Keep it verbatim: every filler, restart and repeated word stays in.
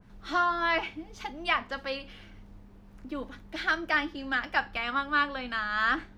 ฮายฉันอยากจะไปอยู่ท่ามกลางหิมะกับแกมากๆเลยนะ